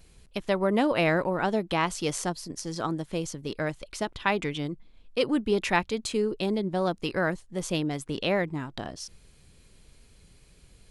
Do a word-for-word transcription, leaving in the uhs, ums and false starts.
If there were no air or other gaseous substances on the face of the Earth except hydrogen, it would be attracted to and envelop the Earth the same as the air now does.